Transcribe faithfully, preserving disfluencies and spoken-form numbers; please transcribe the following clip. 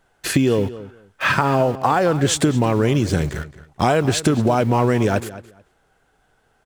feel how I understood Ma Rainey's anger. I understood why Ma Rainey, I,